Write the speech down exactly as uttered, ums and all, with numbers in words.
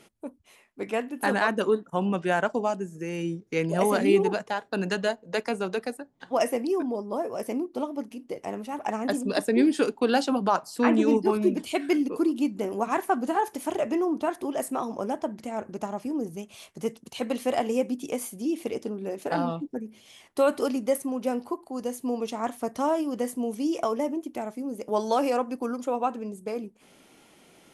بجد انا اتصدمت. قاعده اقول هم بيعرفوا بعض ازاي؟ يعني هو هي واساميهم دلوقتي عارفه ان ده ده ده كذا وده كذا. واساميهم والله واساميهم بتلخبط جدا. انا مش عارفه، انا عندي أسم... بنت اختي اساميهم شو... كلها شبه بعض، عندي سونيو بنت اختي هونج. بتحب الكوري جدا، وعارفه بتعرف تفرق بينهم، بتعرف تقول اسمائهم. اقول لها طب بتعرف بتعرفيهم ازاي؟ بت- بتحب الفرقه اللي هي بي تي اس دي، فرقه ال- الفرقه اه الموسيقى دي. تقعد تقول لي ده اسمه جان كوك، وده اسمه مش عارفه تاي، وده اسمه في. اقول لها يا بنتي بتعرفيهم ازاي؟ والله يا ربي كلهم شبه بعض بالنسبه لي.